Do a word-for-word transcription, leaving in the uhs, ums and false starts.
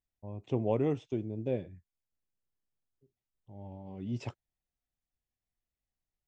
어, 좀 어려울 수도 있는데, 어, 이 작,